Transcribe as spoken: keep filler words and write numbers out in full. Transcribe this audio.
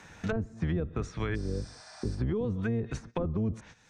до света своего звезды спадут